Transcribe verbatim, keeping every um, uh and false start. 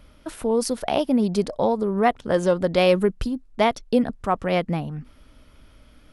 The force of agony did all the rattlers of the day repeat that inappropriate name.